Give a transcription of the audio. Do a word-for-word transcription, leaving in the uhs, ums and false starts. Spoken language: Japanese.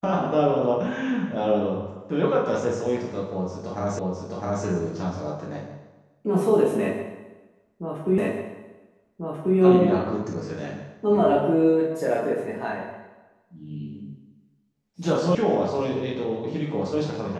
あ、なるほど。なるほど。でもよかったですね。そういう人とこうずっと話せ、こうずっと話せるチャンスがあってね。まあそうですね。まあ副業、まあ副ある意味業、楽ってことですよね。まあまあうん。楽っちゃ楽ですね。はい。うん。じゃあ、その今日はそれ、えっと、お昼以降はそれしか食べて